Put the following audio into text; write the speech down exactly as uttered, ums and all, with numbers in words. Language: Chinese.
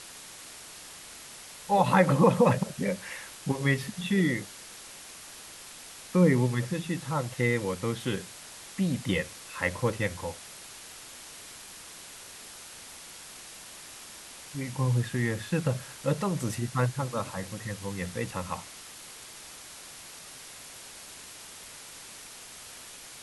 哦，韩国，我的天，我每次去，对，我每次去唱 K，我都是必点《海阔天空》，月光会岁月，是的，而邓紫棋翻唱的《海阔天空》也非常好。